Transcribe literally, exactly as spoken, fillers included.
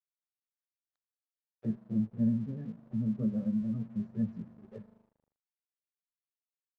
E comprendere come guadagnano più sensibile.